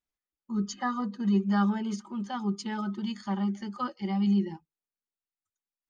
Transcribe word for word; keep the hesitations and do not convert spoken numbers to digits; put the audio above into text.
Gutxiagoturik dagoen hizkuntza gutxiagoturik jarraitzeko erabili da.